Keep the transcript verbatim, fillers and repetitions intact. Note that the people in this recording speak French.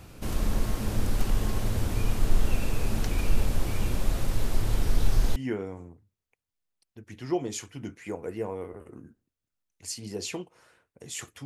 Depuis, euh, depuis toujours, mais surtout depuis, on va dire, euh, la civilisation, et surtout